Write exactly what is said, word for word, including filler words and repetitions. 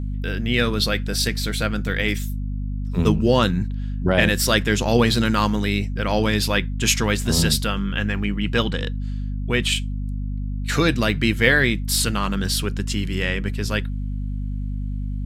uh, Neo was like the sixth or seventh or eighth, mm. the one. Right. And it's like there's always an anomaly that always like destroys the mm. system, and then we rebuild it, which could like be very synonymous with the T V A, because like